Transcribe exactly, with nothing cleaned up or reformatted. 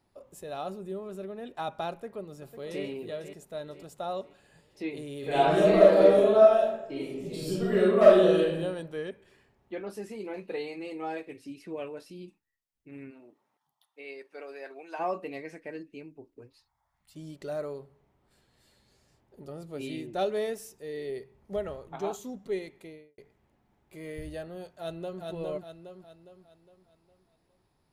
se daba su tiempo para estar con él. Aparte, cuando se fue, sí, ya ves que está en otro estado. Sí. Y claro, sí, sí, sí. Sí. Yo no sé si no entrene, no haga ejercicio o algo así. Mm, eh, pero de algún lado tenía que sacar el tiempo, pues. Sí, claro. Entonces, pues y... sí, tal vez, eh, bueno, Ajá. yo supe que, que ya no andan, andan, por... andan, andan, andan, andan, andan.